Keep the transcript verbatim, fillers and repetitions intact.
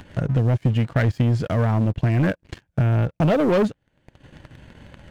uh, the refugee crises around the planet. Uh, another was